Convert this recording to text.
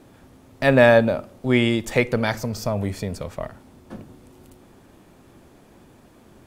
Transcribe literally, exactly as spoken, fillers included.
And then we take the maximum sum we've seen so far.